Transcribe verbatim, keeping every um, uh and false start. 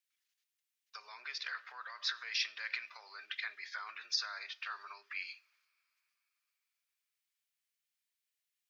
The longest airport observation deck in Poland can be found inside Terminal B.